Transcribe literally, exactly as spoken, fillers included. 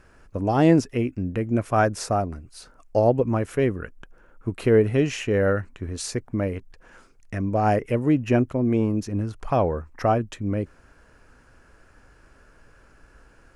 The lions ate in dignified silence, all but my favorite, who carried his share to his sick mate, and by every gentle means in his power tried to make